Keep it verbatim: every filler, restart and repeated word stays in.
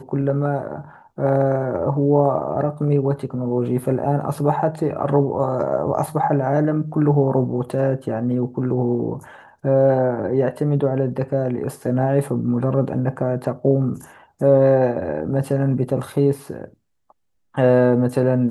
كلما آه، هو رقمي وتكنولوجي. فالآن أصبحت الرو... آه، أصبح العالم كله روبوتات يعني، وكله آه، يعتمد على الذكاء الاصطناعي. فبمجرد أنك تقوم آه، مثلا بتلخيص آه، مثلا